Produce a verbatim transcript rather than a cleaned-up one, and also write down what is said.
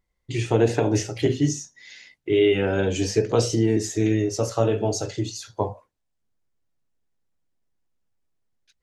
qu'il fallait faire des sacrifices. Et euh, je sais pas si c'est, ça sera les bons sacrifices ou pas.